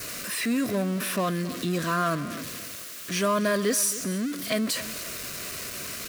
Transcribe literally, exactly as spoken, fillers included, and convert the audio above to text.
Führung von Iran. Journalisten ent